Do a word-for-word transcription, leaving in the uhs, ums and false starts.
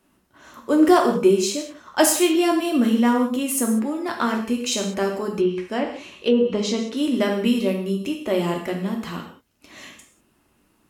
उनका उद्देश्य ऑस्ट्रेलिया में महिलाओं की संपूर्ण आर्थिक क्षमता को देखकर एक दशक की लंबी रणनीति तैयार करना था।